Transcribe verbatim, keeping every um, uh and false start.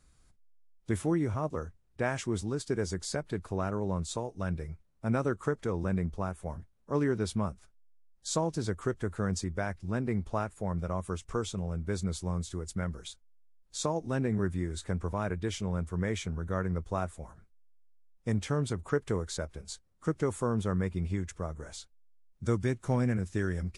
Before YuHodler, Dash was listed as accepted collateral on Salt Lending, another crypto lending platform, earlier this month. Salt is a cryptocurrency-backed lending platform that offers personal and business loans to its members. Salt Lending Reviews can provide additional information regarding the platform. In terms of crypto acceptance, crypto firms are making huge progress. Though Bitcoin and Ethereum